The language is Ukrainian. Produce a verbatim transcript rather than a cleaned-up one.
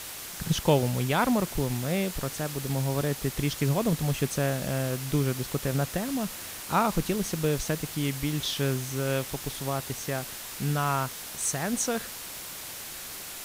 книжковому ярмарку. Ми про це будемо говорити трішки згодом, тому що це е, дуже дискутивна тема. А хотілося б все-таки більше сфокусуватися на сенсах